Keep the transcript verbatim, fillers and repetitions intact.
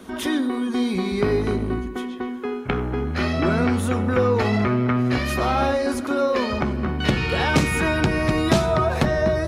to the edge. Winds are blowing, fires glow, dancing in your head.